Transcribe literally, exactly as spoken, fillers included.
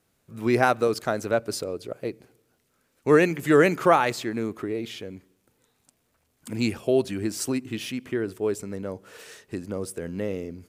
We have those kinds of episodes, right? We're in, if you're in Christ, you're a new creation. And he holds you. His, sleep, his sheep hear his voice and they know he knows their name.